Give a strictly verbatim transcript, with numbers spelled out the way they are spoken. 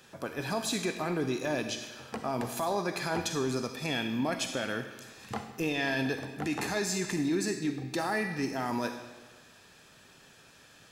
But it helps you get under the edge, um, follow the contours of the pan much better. And because you can use it, you guide the omelet